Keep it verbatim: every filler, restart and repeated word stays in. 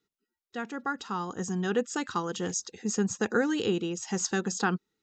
Doctor Bartal is a noted psychologist who since the early eighties has focused on